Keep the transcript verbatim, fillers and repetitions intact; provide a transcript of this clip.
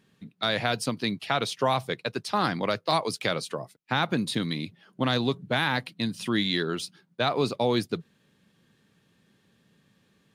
I had something catastrophic at the time, what I thought was catastrophic, happened to me. When I look back in three years, that was always the